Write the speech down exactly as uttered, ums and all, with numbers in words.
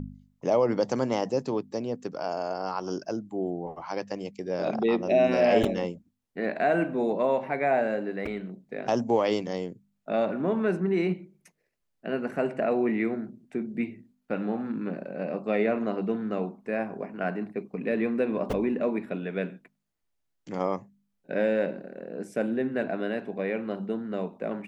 الأول بيبقى تمن إعداد والتانية بتبقى على القلب وحاجة تانية كده على بيبقى العين، أيوة. قلب واه حاجة للعين وبتاع. قلب وعين، أيوة. اه المهم يا زميلي ايه، انا دخلت اول يوم طبي، فالمهم آه، غيرنا هدومنا وبتاع واحنا قاعدين في الكلية. اليوم ده بيبقى طويل قوي خلي بالك. اه. آه، سلمنا الامانات وغيرنا هدومنا وبتاع